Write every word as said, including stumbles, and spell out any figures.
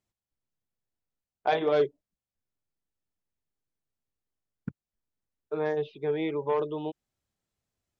ايوه ايوه. ماشي جميل، وبرضه ممكن.